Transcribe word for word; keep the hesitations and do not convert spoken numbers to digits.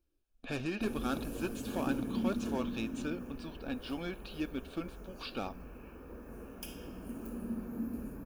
Herr Hildebrand sitzt vor einem Kreuzworträtsel und sucht ein Dschungeltier mit fünf Buchstaben.